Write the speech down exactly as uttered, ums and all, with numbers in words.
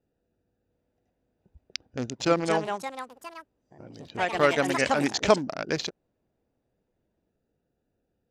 There's the terminal. Terminal. Terminal. Terminal. And it's programming it, and it's come back. Let's